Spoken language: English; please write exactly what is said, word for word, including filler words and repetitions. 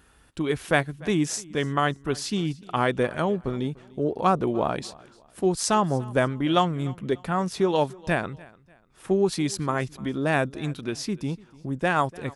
To effect this, they might proceed either openly or otherwise, for some of them belonging to the Council of Ten. Forces might be led into the city without